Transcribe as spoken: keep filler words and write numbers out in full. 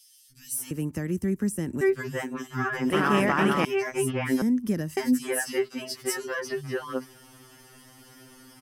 Saving thirty-three percent with and get a